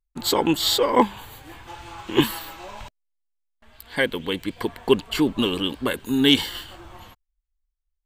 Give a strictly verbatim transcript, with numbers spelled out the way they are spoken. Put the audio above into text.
Xong so hai tụi bay bị phục quân chụp nửa đường bẹp ni